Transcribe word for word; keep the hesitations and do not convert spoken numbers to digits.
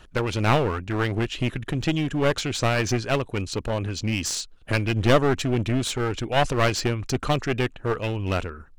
There was an hour during which he could continue to exercise his eloquence upon his niece, and endeavor to induce her to authorize him to contradict her own letter.